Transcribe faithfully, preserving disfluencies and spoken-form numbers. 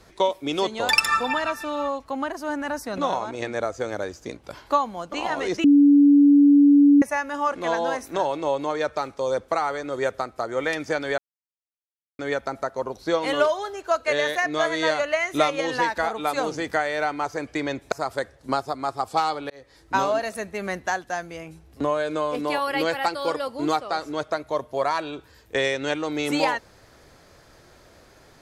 Minutos. Señor, ¿cómo era su, cómo era su generación? No, mi generación era distinta. ¿Cómo? Dígame. No, dígame que sea mejor no, que la nuestra. No, no, no había tanto deprave, no había tanta violencia, no había, no había tanta corrupción. En no, lo único que eh, le acepto no es la violencia la y música, en la corrupción. La música era más sentimental, más, más afable. Ahora no, es sentimental también. No, no, es no, que ahora no, hay es para tan todos los gustos. No, es tan, no es tan corporal, eh, no es lo mismo. Sí,